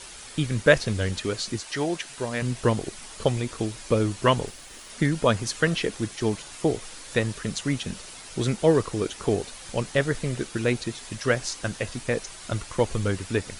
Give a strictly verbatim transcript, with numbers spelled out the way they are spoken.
Even better known to us is George Brian Brummel, commonly called Beau Brummel, who, by his friendship with George the Fourth, then Prince Regent, was an oracle at court on everything that related to dress and etiquette and the proper mode of living.